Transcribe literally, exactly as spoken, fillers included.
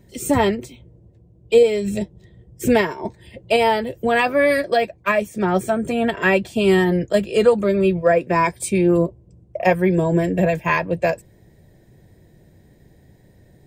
scent is smell. And whenever, like, I smell something, I can, like, it'll bring me right back to every moment that I've had with that